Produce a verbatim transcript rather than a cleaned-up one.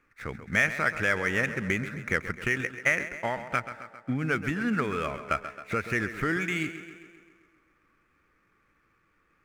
Så masser af clairvoyante mennesker kan fortælle alt om dig, uden at vide noget om dig. Så selvfølgelig